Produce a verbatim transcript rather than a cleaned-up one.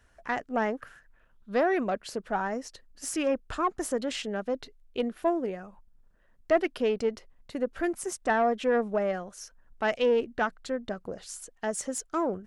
at length, very much surprised to see a pompous edition of it in folio, dedicated to the Princess Dowager of Wales by a Doctor Douglas as his own.